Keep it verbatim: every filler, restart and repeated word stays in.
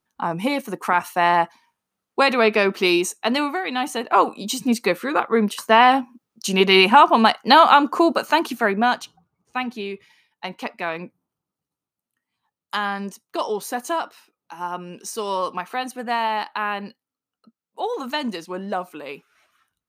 I'm here for the craft fair. Where do I go, please? And they were very nice. Said, oh, you just need to go through that room just there. Do you need any help? I'm like, no, I'm cool, but thank you very much. Thank you. And kept going. And got all set up. Um, saw my friends were there, and all the vendors were lovely.